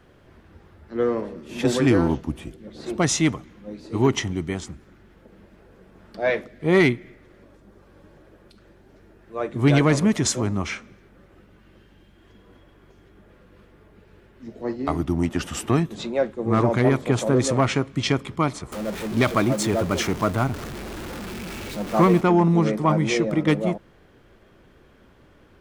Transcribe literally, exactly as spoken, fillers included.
Счастливого пути. Спасибо. Вы очень любезны. Эй! Вы не возьмете свой нож? А вы думаете, что стоит? На рукоятке остались ваши отпечатки пальцев. Для полиции это большой подарок. Кроме того, он может вам еще пригодиться.